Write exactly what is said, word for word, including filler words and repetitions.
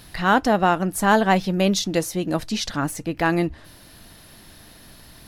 Carter waren zahlreiche Menschen deswegen auf die Straße gegangen.